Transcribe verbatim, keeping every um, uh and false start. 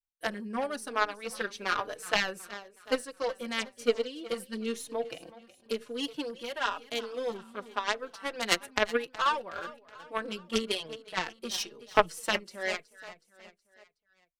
an enormous amount of research now that says physical inactivity is the new smoking. If we can get up and move for five or ten minutes every hour, we're negating that issue of sedentary activity.